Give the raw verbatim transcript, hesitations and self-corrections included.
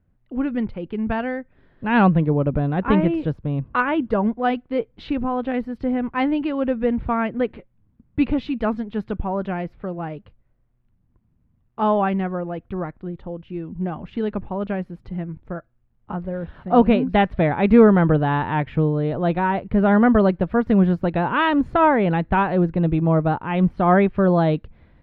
would have been taken better. I don't think it would have been. I think I, it's just me. I don't like that she apologizes to him. I think it would have been fine, like, because she doesn't just apologize for, like, oh, I never, like, directly told you. No, she, like, apologizes to him for other things. Okay, that's fair. I do remember that, actually. Like, I, because I remember, like, the first thing was just, like, a, I'm sorry, and I thought it was going to be more of a, I'm sorry for, like,